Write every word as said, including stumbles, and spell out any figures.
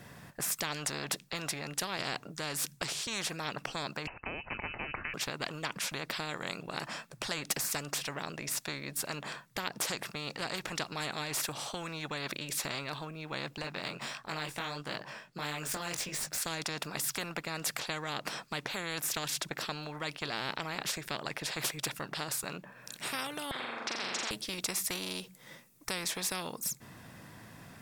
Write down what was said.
a standard Indian diet, there's a huge amount of plant-based culture that are naturally occurring where the plate is centered around these foods. And that took me, that opened up my eyes to a whole new way of eating, a whole new way of living. And I found that my anxiety subsided, my skin began to clear up, my periods started to become more regular, and I actually felt like a totally different person. How long did it take you to see those results?